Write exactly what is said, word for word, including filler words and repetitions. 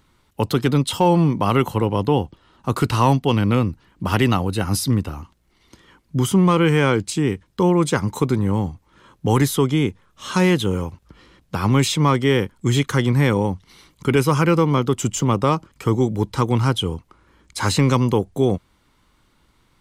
어떻게든 처음 말을 걸어봐도 아, 그 다음번에는 말이 나오지 않습니다. 무슨 말을 해야 할지 떠오르지 않거든요. 머릿속이 하얘져요. 남을 심하게 의식하긴 해요. 그래서 하려던 말도 주춤하다 결국 못하곤 하죠. 자신감도 없고